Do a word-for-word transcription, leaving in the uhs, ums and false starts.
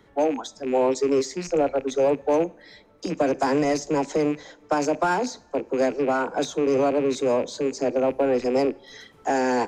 Pom, estem als inicis de la revisió del P O U i, per tant, és anar fent pas a pas per poder arribar a assolir la revisió sencera del planejament. Eh,